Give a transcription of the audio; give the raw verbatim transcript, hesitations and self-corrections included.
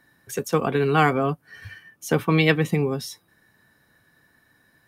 it's so other than Laravel. So for me, everything was